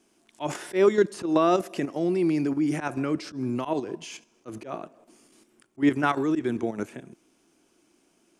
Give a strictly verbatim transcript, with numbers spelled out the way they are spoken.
Our failure to love can only mean that we have no true knowledge of God. We have not really been born of him.